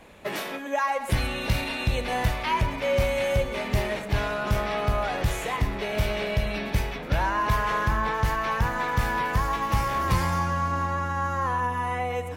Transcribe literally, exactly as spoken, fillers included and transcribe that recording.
I've seen the ending and there's no ascending rise.